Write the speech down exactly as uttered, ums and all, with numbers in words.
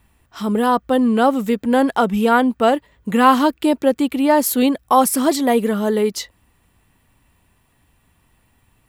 हमरा अपन नव विपणन अभियान पर ग्राहककेँ प्रतिक्रिया सूनि असहज लागि रहल अछि।